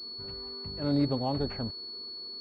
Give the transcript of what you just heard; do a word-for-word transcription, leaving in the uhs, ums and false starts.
in an even longer term